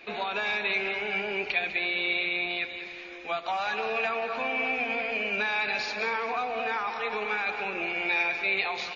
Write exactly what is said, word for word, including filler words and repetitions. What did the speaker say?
ضلال كبير وقالوا لو كنا نسمع أو نعقل ما كنا في أصحاب